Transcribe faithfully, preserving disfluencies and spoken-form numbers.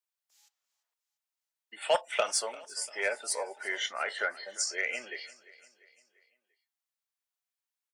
Die Fortpflanzung ist der des Europäischen Eichhörnchens sehr ähnlich.